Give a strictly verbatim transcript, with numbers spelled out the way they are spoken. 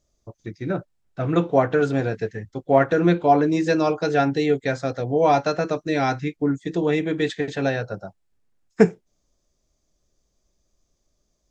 नौकरी थी ना, तो हम लोग क्वार्टर्स में रहते थे, तो क्वार्टर में कॉलोनीज एंड ऑल का जानते ही हो कैसा था, वो आता था तो अपनी आधी कुल्फी तो वहीं पे बेच के चला जाता था।